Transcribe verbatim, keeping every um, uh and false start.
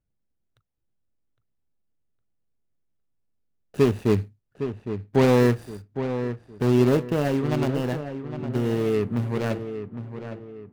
Sí, sí, sí, sí. Pues, pues te diré que hay una manera de mejorar, mejorar.